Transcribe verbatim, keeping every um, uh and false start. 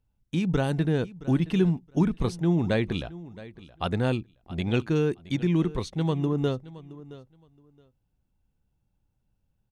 ഈ ബ്രാൻഡിന് ഒരിക്കലും ഒരു പ്രശ്നവും ഉണ്ടായിട്ടില്ല, അതിനാൽ നിങ്ങൾക്ക് ഇതിൽ ഒരു പ്രശ്നം വന്നുവെന്ന്